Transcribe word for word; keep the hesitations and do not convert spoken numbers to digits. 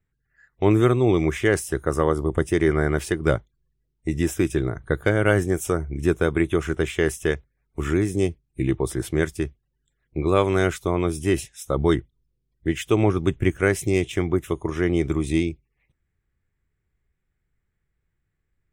Он вернул ему счастье, казалось бы, потерянное навсегда. И действительно, какая разница, где ты обретешь это счастье, в жизни или после смерти? Главное, что оно здесь, с тобой. Ведь что может быть прекраснее, чем быть в окружении друзей,